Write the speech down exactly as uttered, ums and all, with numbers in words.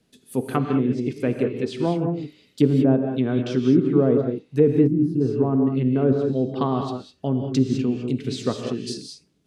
for companies if they get this wrong, given that, you know, to reiterate, their businesses run in no small part on digital infrastructures.